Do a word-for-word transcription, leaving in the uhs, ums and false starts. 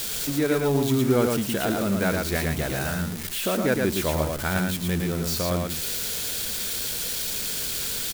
دیگر موجوداتی که الان در جنگلند شاید به چهار پنج میلیون سال